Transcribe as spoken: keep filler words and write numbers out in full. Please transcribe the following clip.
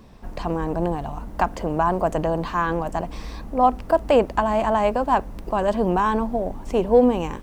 ทำงานก็เหนื่อยแล้วอะกลับถึงบ้านกว่าจะเดินทางกว่าจะรถก็ติดอะไรอะไรก็แบบกว่าจะถึงบ้านโอ้โหสี่ทุ่มอย่างเงี้ย